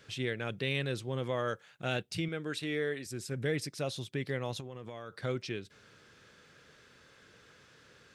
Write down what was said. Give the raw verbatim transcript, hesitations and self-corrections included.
year. Now, Dan is one of our uh, team members here. He's a very successful speaker and also one of our coaches.